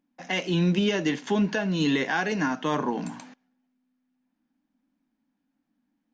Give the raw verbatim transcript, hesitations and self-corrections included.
È in via del Fontanile Arenato a Roma.